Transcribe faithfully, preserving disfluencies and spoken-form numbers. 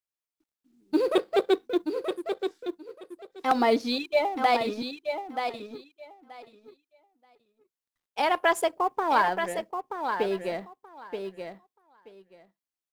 É uma gíria, É uma daí gíria, daí gíria, daí gíria, daí. era pra ser qual Era pra ser palavra? qual palavra? Pega, Qual palavra? pega, pega.